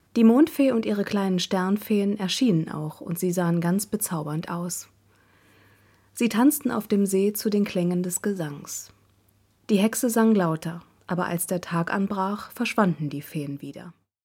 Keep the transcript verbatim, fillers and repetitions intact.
Die Mondfee und ihre kleinen Sternfeen erschienen auch, und sie sahen ganz bezaubernd aus. Sie tanzten auf dem See zu den Klängen des Gesangs. Die Hexe sang lauter, aber als der Tag anbrach, verschwanden die Feen wieder.